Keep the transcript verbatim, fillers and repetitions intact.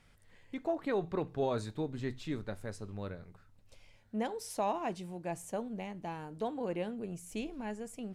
E qual que é o propósito, o objetivo da Festa do Morango? Não só a divulgação, né, da, do morango em si, mas assim,